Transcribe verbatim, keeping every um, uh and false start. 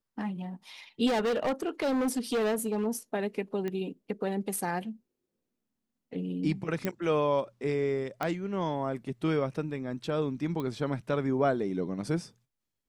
Ah, ya. Y a ver, otro que me sugieras, digamos, para que podría, que pueda empezar. Y eh, por ejemplo, eh, hay uno al que estuve bastante enganchado un tiempo que se llama Stardew Valley, ¿lo conoces?